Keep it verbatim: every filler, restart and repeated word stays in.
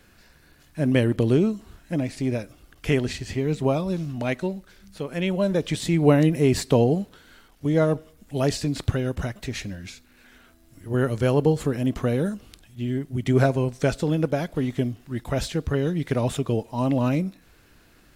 and Mary Ballou, and I see that Kalish is here as well, and Michael. So anyone that you see wearing a stole, we are licensed prayer practitioners. We're available for any prayer. You, we do have a vessel in the back where you can request your prayer. You could also go online